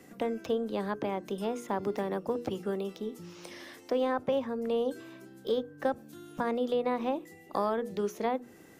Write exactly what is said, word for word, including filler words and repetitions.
Important thing यहाँ पे आती है साबूदाना को भिगोने की। तो यहाँ पे हमने एक कप पानी लेना है और दूसरा